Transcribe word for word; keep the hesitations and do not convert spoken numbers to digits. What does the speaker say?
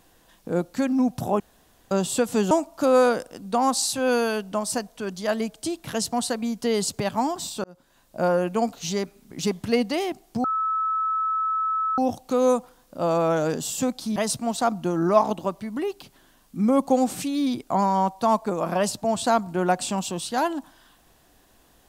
euh, que nous produisons. Euh, ce faisant, donc, euh, dans, ce, dans cette dialectique responsabilité-espérance, euh, donc j'ai plaidé pour, pour que euh, ceux qui sont responsables de l'ordre public me confient en tant que responsable de l'action sociale